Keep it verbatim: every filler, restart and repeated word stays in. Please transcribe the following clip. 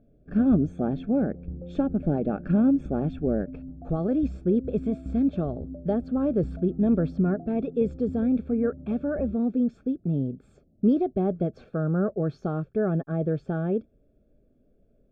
com slash work. Shopify.com slash work. Quality sleep is essential. That's why the Sleep Number Smart Bed is designed for your ever-evolving sleep needs. Need a bed that's firmer or softer on either side?